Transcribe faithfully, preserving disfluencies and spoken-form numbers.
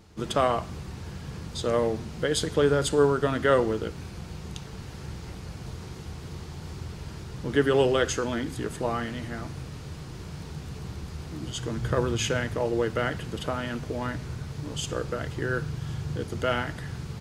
the top. So basically that's where we're going to go with it. We'll give you a little extra length you fly anyhow. I'm just going to cover the shank all the way back to the tie-in point. We'll start back here at the back.